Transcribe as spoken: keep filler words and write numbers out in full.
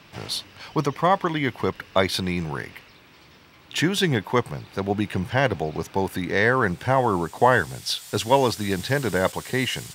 with a properly equipped Icynene rig. Choosing equipment that will be compatible with both the air and power requirements, as well as the intended application,